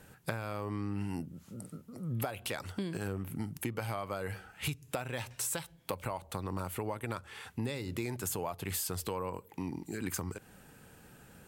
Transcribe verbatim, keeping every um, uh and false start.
Um, verkligen. Mm. Um, vi behöver hitta rätt sätt att prata om de här frågorna. Nej, det är inte så att ryssen står och mm, liksom